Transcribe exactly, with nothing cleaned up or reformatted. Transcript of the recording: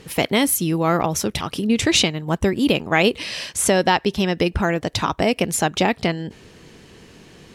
fitness, you are also talking nutrition and what they're eating, right? So that became a big part of the topic and subject. And